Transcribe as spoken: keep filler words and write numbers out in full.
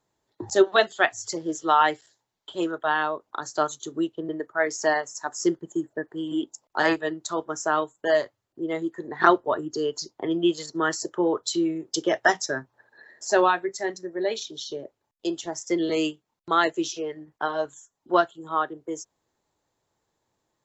So when threats to his life came about, I started to weaken in the process, have sympathy for Pete. I even told myself that, you know, he couldn't help what he did and he needed my support to to get better. So I returned to the relationship. Interestingly, my vision of working hard in business